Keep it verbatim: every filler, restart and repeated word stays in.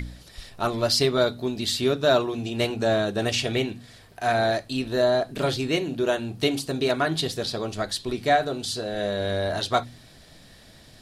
en la seva condició de londinenc de, de naixement eh, i de resident durant temps també a Manchester, segons va explicar, doncs eh, es va